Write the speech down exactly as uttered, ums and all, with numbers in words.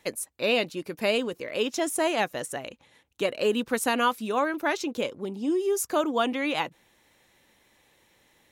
And you can pay with your H S A F S A. Get eighty percent off your impression kit when you use code WONDERY at